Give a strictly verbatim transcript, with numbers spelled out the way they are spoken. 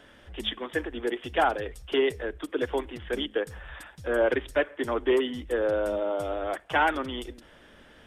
che ci consente di verificare che eh, tutte le fonti inserite eh, rispettino dei eh, canoni